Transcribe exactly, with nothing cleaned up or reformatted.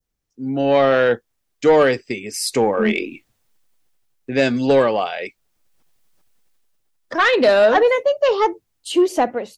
more Dorothy's story than Lorelai. Kind of. I mean, I think they had two separate